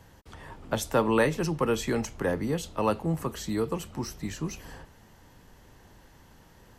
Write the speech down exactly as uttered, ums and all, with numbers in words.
Estableix les operacions prèvies a la confecció dels pastissos.